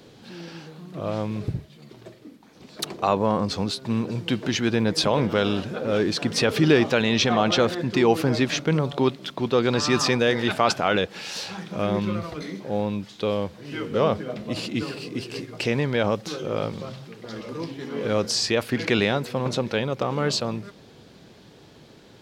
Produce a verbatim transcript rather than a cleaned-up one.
Ähm, aber ansonsten untypisch würde ich nicht sagen, weil äh, es gibt sehr viele italienische Mannschaften, die offensiv spielen und gut, gut organisiert sind, eigentlich fast alle. Ähm, und äh, ja, ich, ich, ich kenne ihn, er hat, äh, er hat sehr viel gelernt von unserem Trainer damals und